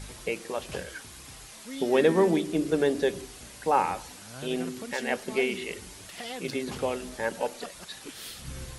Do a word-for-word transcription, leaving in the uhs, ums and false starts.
a cluster. So whenever we implement a class in an application, it is called an object.